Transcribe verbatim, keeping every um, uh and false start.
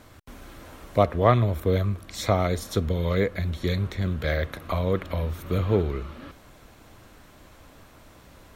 But one of them seized the boy and yanked him back out of the hole.